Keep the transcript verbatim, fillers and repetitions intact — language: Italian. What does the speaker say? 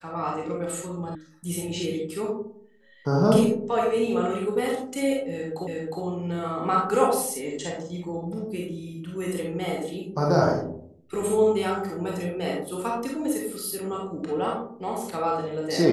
cavate proprio a forma di semicerchio, che Ah. poi venivano ricoperte eh, co- eh, con, ma grosse, cioè ti dico buche di due tre metri, Ma dai, profonde anche un metro e mezzo, fatte come se fossero una cupola, no? Scavate nella sì, terra.